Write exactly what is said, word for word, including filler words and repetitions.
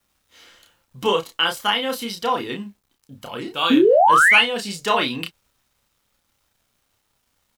But as Thanos is dying, dying, dying. As Thanos is dying.